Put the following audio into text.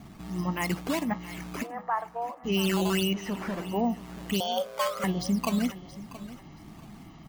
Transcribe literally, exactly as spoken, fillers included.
pulmonar izquierda. Sin embargo, eh, se observó que a los cinco meses